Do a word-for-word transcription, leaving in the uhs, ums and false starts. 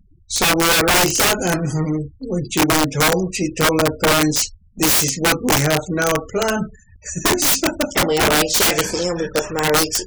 somewhere like that, and when she went home, she told her parents, this is what we have now planned. So we arranged everything, and we got married